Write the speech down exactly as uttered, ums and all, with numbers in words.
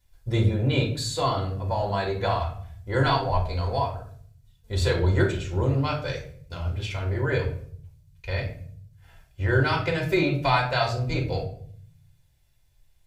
the unique Son of Almighty God. You're not walking on water. You say, well, you're just ruining my faith. No, I'm just trying to be real. Okay? You're not going to feed five thousand people